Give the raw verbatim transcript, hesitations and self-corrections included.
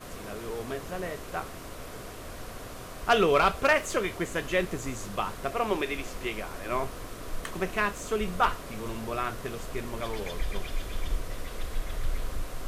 Sì, l'avevo mezza letta. Allora, apprezzo che questa gente si sbatta, però mo me devi spiegare, no? Come cazzo li batti con un volante lo schermo capovolto?